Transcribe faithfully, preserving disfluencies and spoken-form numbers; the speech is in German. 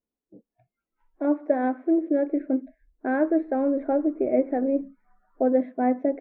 Auf der A fünfundneunzig von Basel stauen sich häufig die L K W vor der Schweizer